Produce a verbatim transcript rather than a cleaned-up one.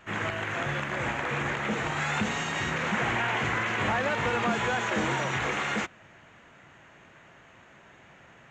I love put my dress in.